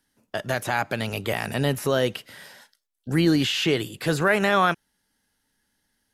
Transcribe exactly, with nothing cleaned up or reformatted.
that's happening again. And it's like really shitty because right now I'm